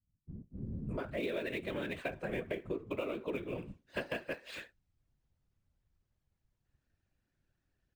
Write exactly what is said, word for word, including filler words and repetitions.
Va, ella va a tener que manejar también para incorporarlo al currículum.